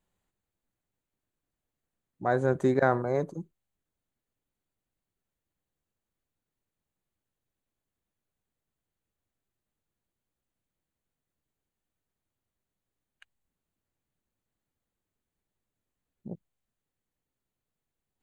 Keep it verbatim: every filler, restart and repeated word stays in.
Mas antigamente,